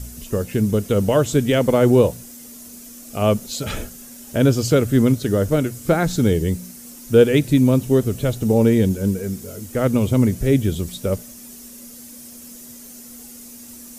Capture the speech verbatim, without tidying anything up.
instruction. But uh, Barr said, yeah, but I will. Uh, so, and as I said a few minutes ago, I find it fascinating that eighteen months worth of testimony and, and, and God knows how many pages of stuff